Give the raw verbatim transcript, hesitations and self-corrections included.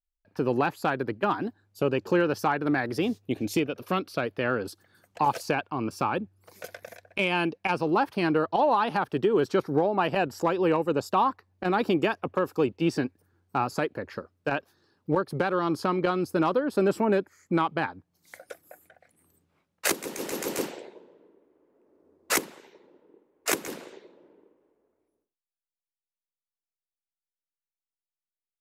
to the left side of the gun, so they clear the side of the magazine. You can see that the front sight there is offset on the side. And as a left-hander, all I have to do is just roll my head slightly over the stock, and I can get a perfectly decent uh, sight picture. That works better on some guns than others, and this one, it's not bad.